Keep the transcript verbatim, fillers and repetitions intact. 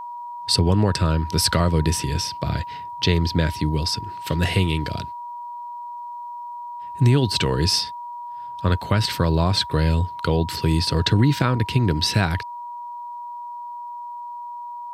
So one more time, The Scar of Odysseus by James Matthew Wilson from The Hanging God. In the old stories, on a quest for a lost grail, gold fleece, or to refound a kingdom sacked,